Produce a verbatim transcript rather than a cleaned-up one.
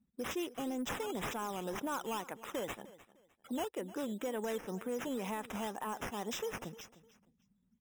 You see, an insane asylum is not like a prison. To make a good getaway from prison, you have to have outside assistance.